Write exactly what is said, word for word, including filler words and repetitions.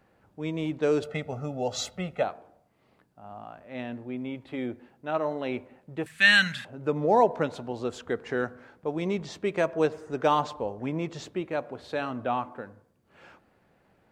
We need those people who will speak up. Uh, and we need to not only defend the moral principles of Scripture, but we need to speak up with the gospel. We need to speak up with sound doctrine.